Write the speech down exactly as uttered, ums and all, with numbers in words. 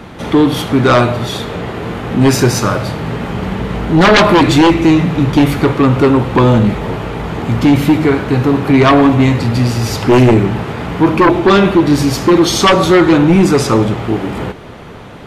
todos os cuidados necessários. Não acreditem em quem fica plantando pânico, em quem fica tentando criar um ambiente de desespero, porque o pânico e o desespero só desorganiza a saúde pública.